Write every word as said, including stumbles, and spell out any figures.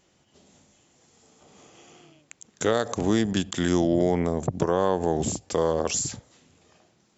как выбить леона в бравл старс